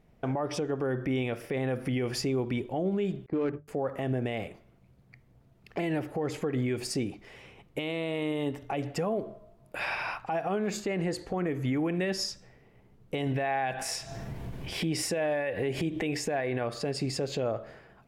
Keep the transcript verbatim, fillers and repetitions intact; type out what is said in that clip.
And Mark Zuckerberg being a fan of U F C will be only good for M M A. And of course for the U F C. And I don't, I understand his point of view in this, in that he said, he thinks that, you know, since he's such a,